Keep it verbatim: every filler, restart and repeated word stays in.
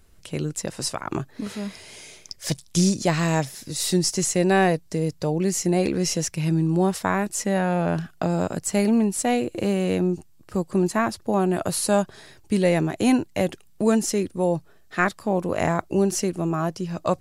kaldet til at forsvare mig. Hvorfor? Fordi jeg har, synes, det sender et øh, dårligt signal, hvis jeg skal have min mor og far til at, at, at tale min sag øh, på kommentarsporene, og så bilder jeg mig ind, at uanset hvor hardcore du er, uanset hvor meget de har op